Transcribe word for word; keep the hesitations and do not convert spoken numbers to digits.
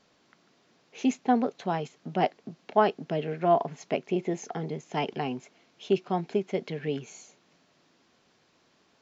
he stumbled twice but buoyed by the roar of spectators on the sidelines he completed the race